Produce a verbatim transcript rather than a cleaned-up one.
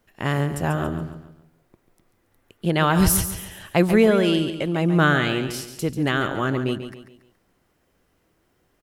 And, um, you know, I was, I really, in my mind, did not want to make